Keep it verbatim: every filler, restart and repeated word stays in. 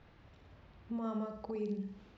mama queen